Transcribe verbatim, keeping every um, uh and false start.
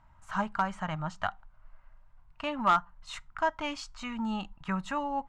再開されました。県は出荷停止中に漁場を